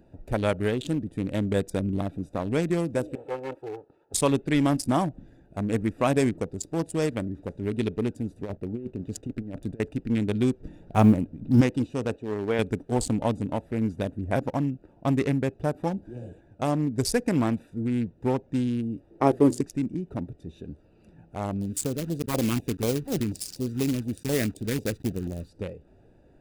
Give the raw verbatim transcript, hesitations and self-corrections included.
collaboration between M BETS and Life and Style Radio. That's been going on for a solid three months now. Um, every Friday we've got the Sports Wave, and we've got the regular bulletins throughout the week, and just keeping you up to date, keeping you in the loop, um, and making sure that you're aware of the awesome odds and offerings that we have on, on the M BET platform. Yeah. Um, the second month we brought the iPhone sixteen e competition. Um, so that was about a month ago. It's been sizzling, as we say, and today's actually the last day.